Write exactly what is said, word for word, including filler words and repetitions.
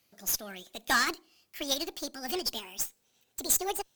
story that God created a people of image bearers to be stewards of